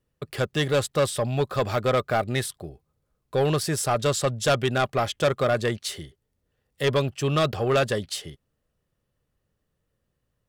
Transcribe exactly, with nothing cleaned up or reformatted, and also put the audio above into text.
କ୍ଷତିଗ୍ରସ୍ତ ସମ୍ମୁଖ ଭାଗର କାର୍ଣ୍ଣିସ୍‌କୁ କୌଣସି ସାଜସଜ୍ଜା ବିନା ପ୍ଲାଷ୍ଟର କରାଯାଇଛି ଏବଂ ଚୂନ ଧଉଳାଯାଇଛି ।